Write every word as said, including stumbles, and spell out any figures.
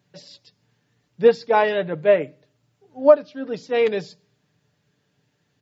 this guy in a debate. What it's really saying is,